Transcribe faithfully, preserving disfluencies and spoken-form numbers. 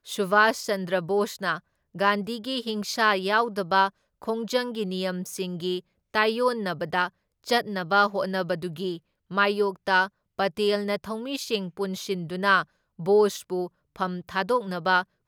ꯁꯨꯚꯥꯁ ꯆꯟꯗ꯭ꯔ ꯕꯣꯁꯅ ꯒꯥꯟꯙꯤꯒꯤ ꯍꯤꯡꯁꯥ ꯌꯥꯎꯗꯕ ꯈꯣꯡꯖꯪꯒꯤ ꯅꯤꯌꯝꯁꯤꯡꯒꯤ ꯇꯥꯏꯑꯣꯟꯅꯕꯗ ꯆꯠꯅꯕ ꯍꯣꯠꯅꯕꯗꯨꯒꯤ ꯃꯥꯢꯌꯣꯛꯇ ꯄꯇꯦꯜꯅ ꯊꯧꯃꯤꯁꯤꯡ ꯄꯨꯟꯁꯤꯟꯗꯨꯅ ꯕꯣꯁꯄꯨ ꯐꯝ ꯊꯥꯗꯣꯛꯅꯕ